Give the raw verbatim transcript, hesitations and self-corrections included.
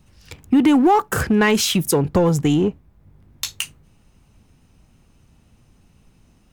You dey work night shift on Thursday?